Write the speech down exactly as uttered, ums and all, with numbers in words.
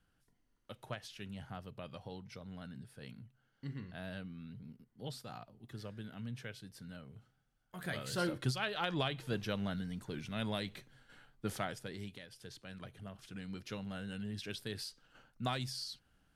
a question you have about the whole John Lennon thing. Mm-hmm. Um, what's that? Because I've been I'm interested to know. Okay, so because I, I like the John Lennon inclusion. I like the fact that he gets to spend like an afternoon with John Lennon, and he's just this nice